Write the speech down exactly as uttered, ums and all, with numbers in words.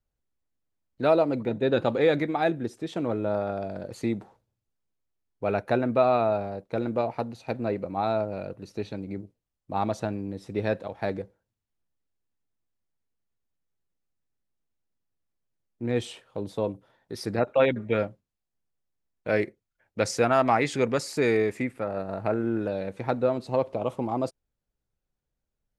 لا لا متجددة. طب ايه، اجيب معايا البلاي ستيشن ولا اسيبه؟ ولا اتكلم بقى اتكلم بقى حد صاحبنا يبقى معاه بلاي ستيشن يجيبه، معاه مثلا سيديهات او حاجة. ماشي خلصان. السيديهات طيب. اي. بس انا معيش غير بس فيفا. هل في حد بقى من صحابك تعرفه معاه مثلا؟